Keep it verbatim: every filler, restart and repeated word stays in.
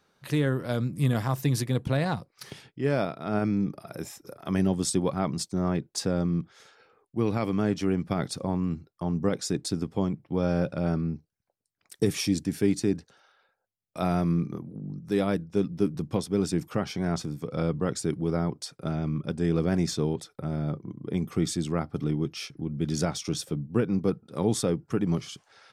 clear, um, you know, how things are going to play out. Yeah, um, I, th- I mean, obviously, what happens tonight um, will have a major impact on on Brexit to the point where, um, if she's defeated, um, the, the the the possibility of crashing out of uh, Brexit without um, a deal of any sort uh, increases rapidly, which would be disastrous for Britain, but also pretty much